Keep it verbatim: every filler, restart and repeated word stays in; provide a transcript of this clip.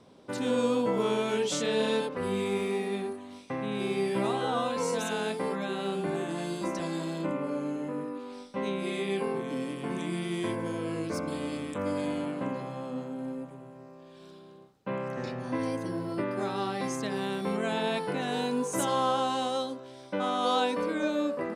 to worship here, hear our sacrament and word, here believers meet their Lord. I through Christ am reconciled, I through